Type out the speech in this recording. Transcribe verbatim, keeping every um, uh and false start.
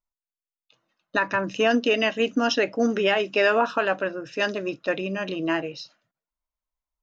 La canción tiene ritmos de cumbia y quedó bajo la producción de Victorino Linares.